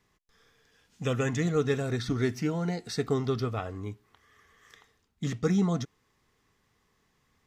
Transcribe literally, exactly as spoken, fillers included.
Dal Vangelo della Resurrezione secondo Giovanni. Il primo